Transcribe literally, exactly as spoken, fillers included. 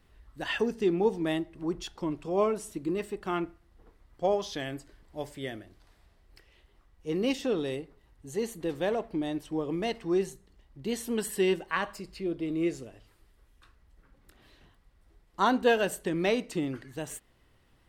the Houthi movement, which controls significant portions of Yemen. Initially, these developments were met with dismissive attitude in Israel, underestimating the